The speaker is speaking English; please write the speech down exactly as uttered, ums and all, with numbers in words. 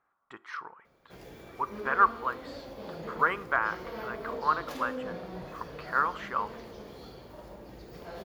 Detroit. What better place to bring back an iconic legend from Carroll Shelby